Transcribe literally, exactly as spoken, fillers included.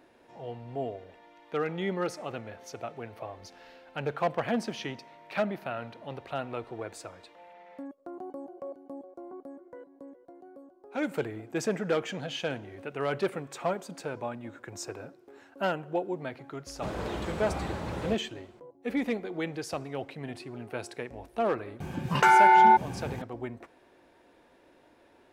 or more. There are numerous other myths about wind farms, and a comprehensive sheet can be found on the Plan Local website. Hopefully, this introduction has shown you that there are different types of turbine you could consider, and what would make a good site to investigate initially. If you think that wind is something your community will investigate more thoroughly, there's a section on setting up a wind